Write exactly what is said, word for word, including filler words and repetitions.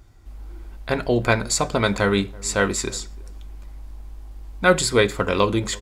and open supplementary services. Now just wait for the loading screen.